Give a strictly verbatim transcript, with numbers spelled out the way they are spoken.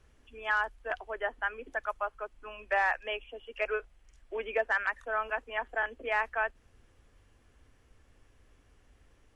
miatt, hogy aztán visszakapaszkodtunk, de mégse sikerült úgy igazán megszorongatni a franciákat.